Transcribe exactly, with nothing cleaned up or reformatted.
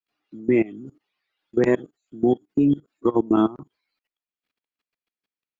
Men were smoking from a